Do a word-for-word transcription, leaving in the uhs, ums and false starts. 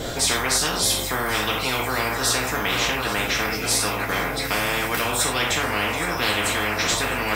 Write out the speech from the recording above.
services for looking over all this information to make sure that it's still correct. I would also like to remind you that if you're interested in